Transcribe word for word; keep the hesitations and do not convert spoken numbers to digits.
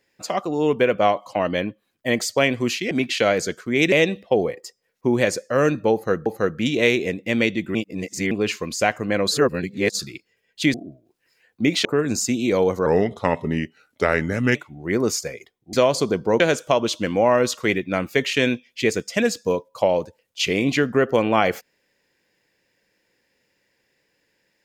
talk a little bit about Carmen and explain who she is. Meeksha is a creative and poet who has earned both her both her B A and M A degree in English from Sacramento University. She's Meeksha and C E O of her own company, Dynamic Real Estate. She's also the broker, has published memoirs, created nonfiction. She has a tennis book called Change Your Grip on Life.